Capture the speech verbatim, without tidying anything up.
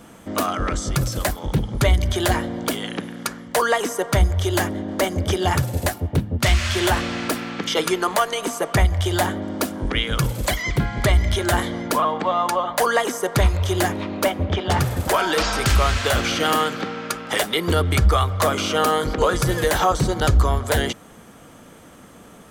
Paracetamol. Painkiller. Yeah. All is a painkiller. Painkiller. Painkiller. Sure you know money is a painkiller. Real. Painkiller. Whoa, whoa, whoa. All is a painkiller. Painkiller. Quality conduction. And it no be concussion. Boys in the house in a convention.